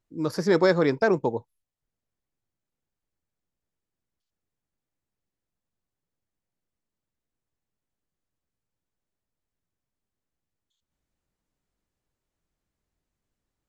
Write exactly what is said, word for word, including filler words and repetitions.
No sé si me puedes orientar un poco.